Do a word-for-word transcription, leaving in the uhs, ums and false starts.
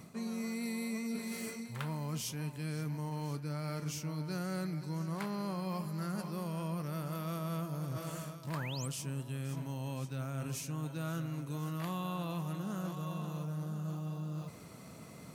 عاشق مادر شدن گناه ندارد، عاشق مادر شدن گناه ندارد.